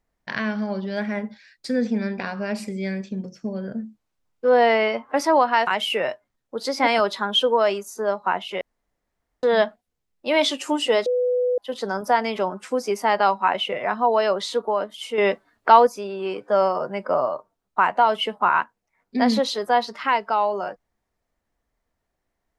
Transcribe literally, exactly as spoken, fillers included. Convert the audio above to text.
爱好，我觉得还真的挺能打发时间的，挺不错的。对，而且我还滑雪，我之前有尝试过一次滑雪，因为是初学，就只能在那种初级赛道滑雪。然后我有试过去高级的那个滑道去滑，但嗯是实在是太高了，